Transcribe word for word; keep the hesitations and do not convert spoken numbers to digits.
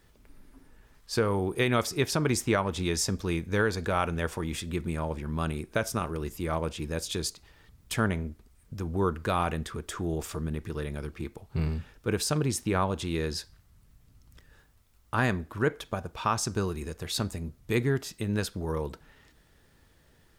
So, you know, if, if somebody's theology is simply, there is a God and therefore you should give me all of your money, that's not really theology. That's just turning the word God into a tool for manipulating other people. Mm. But if somebody's theology is, I am gripped by the possibility that there's something bigger in this world